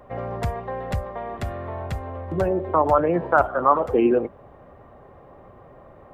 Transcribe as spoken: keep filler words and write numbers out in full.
این سامانه ثبت نام پیدا